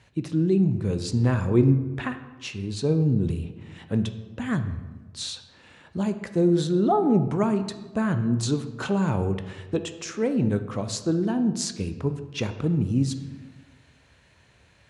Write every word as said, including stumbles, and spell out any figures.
It lingers now in patches only, and bands, like those long bright bands of cloud that train across the landscape of Japanese